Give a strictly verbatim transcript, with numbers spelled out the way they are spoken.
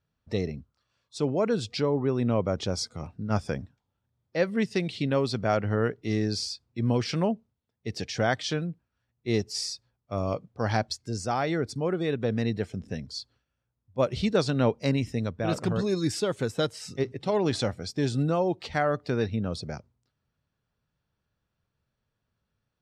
dating. So what does Joe really know about Jessica? Nothing. Everything he knows about her is emotional. It's attraction. It's uh, perhaps desire. It's motivated by many different things. But he doesn't know anything about her. It's completely surface. That's it, it totally surface. There's no character that he knows about.